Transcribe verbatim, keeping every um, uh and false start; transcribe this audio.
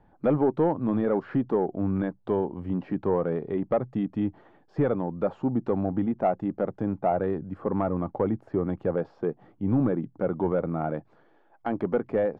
Dal voto non era uscito un netto vincitore e i partiti si erano da subito mobilitati per tentare di formare una coalizione che avesse i numeri per governare, anche perché